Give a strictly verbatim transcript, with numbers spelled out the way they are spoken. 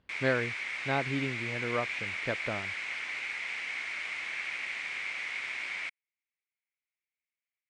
Mary, not heeding the interruption, kept on.